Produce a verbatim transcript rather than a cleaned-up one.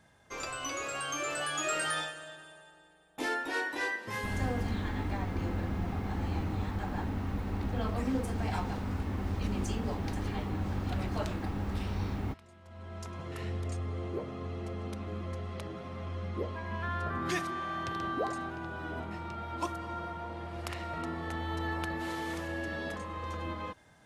เจอสถานการณ์เดียวกันหมดอะไรอย่างเงี้ยแต่แบบเราก็ไม่รู้จะไปเอาแบบ energy บวกมาจากใครเราทุกคนแบบ